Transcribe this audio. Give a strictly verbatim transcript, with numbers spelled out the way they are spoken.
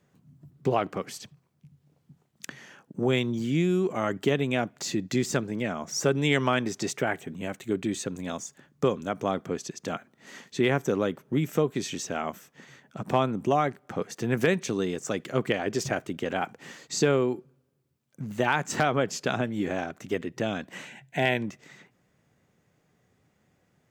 blog post. When you are getting up to do something else, suddenly your mind is distracted and you have to go do something else. Boom, that blog post is done. So you have to like refocus yourself upon the blog post. And eventually it's like, okay, I just have to get up. So that's how much time you have to get it done. And